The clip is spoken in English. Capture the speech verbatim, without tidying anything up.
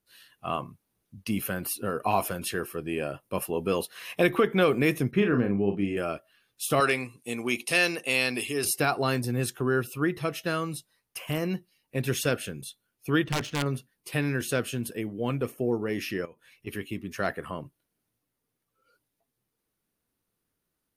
um, defense or offense here for the uh, Buffalo Bills. And a quick note, Nathan Peterman will be uh, starting in week ten, and his stat lines in his career, three touchdowns, ten interceptions. Three touchdowns, ten interceptions, a one to four ratio if you're keeping track at home.